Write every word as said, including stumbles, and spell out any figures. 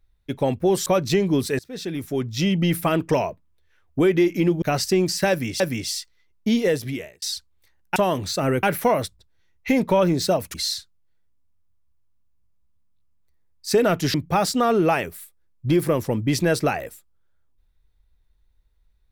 He composed cut jingles especially for G B Fan Club, where they Enugu Casting Service, Service E S B S. Songs and record. At first, he called himself this. Saying that to personal life different from business life.